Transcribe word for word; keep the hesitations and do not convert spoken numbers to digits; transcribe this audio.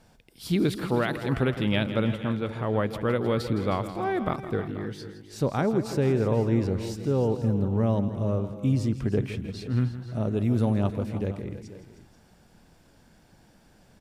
He was correct in predicting it, but in terms of how widespread it was, he was off by about thirty years. So I would say that all these are still in the realm of easy predictions, mm-hmm. uh, that he was only off by a few decades.